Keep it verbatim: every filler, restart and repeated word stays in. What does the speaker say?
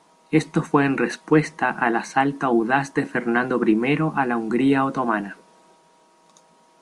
Esto fue en respuesta al asalto audaz de Fernando I a la Hungría otomana.